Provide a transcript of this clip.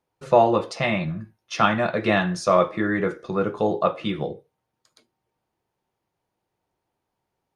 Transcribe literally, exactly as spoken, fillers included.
After the fall of Tang, China again saw a period of political upheaval.